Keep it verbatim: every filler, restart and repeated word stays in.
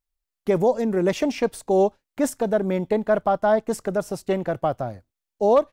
कि वो in relationships को किस कदर मेंटेन कर पाता है, किस कदर सस्टेन कर पाता है। और